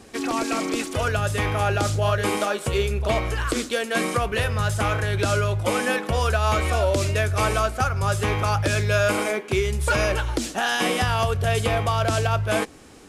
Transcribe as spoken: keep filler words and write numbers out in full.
La pistola deja la cuarenta y cinco. Si tienes problemas arréglalo con el corazón. Deja las armas, deja el erre quince. Hey, yo, te llevará la per...